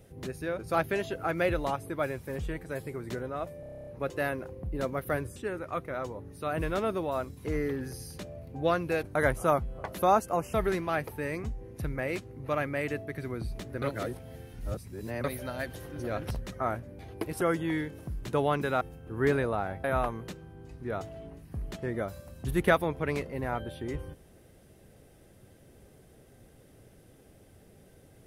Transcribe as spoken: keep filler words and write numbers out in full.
this year. So I finished it, I made it last year, but I didn't finish it because I didn't think it was good enough. But then, you know, my friends, she was like, okay, I will. So, and then another one is one that, okay, so first, I'll show really my thing to make, but I made it because it was the milk guide. That's the name. These knives. Yeah. Alright. I'll show you the one that I really like. I, um, yeah. Here you go. Just be careful when putting it in and out of the sheath.